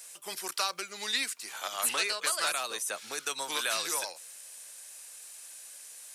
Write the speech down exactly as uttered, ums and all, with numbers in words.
в комфортабельному ліфті. А ми постаралися, ми домовлялися.